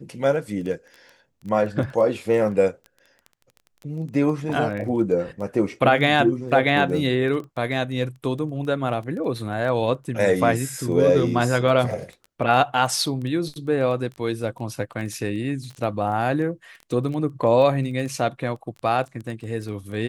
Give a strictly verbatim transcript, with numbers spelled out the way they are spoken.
que maravilha. Mas no pós-venda, um Deus nos Ah, é. acuda. Matheus, Para um ganhar, Deus nos para ganhar acuda. dinheiro, para ganhar dinheiro, todo mundo é maravilhoso, né? É ótimo, É faz de isso, é tudo, mas isso. agora para assumir os B O depois a consequência aí do trabalho, todo mundo corre, ninguém sabe quem é o culpado, quem tem que resolver.